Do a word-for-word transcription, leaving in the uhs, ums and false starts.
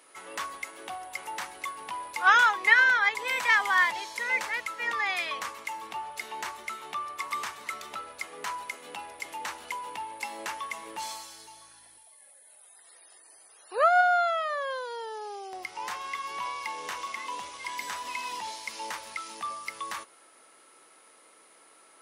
Oh no, I hear that one. It hurts my feelings.